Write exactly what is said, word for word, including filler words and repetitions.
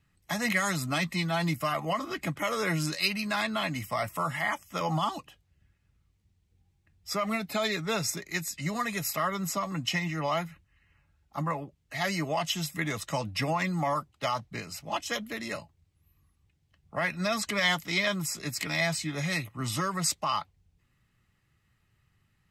I think ours is nineteen ninety-five. One of the competitors is eighty-nine ninety-five for half the amount. So I'm going to tell you this. It's, you want to get started in something and change your life? I'm going to have you watch this video. It's called join mark dot biz. Watch that video. Right? And then it's going to, at the end, it's going to ask you to, hey, reserve a spot.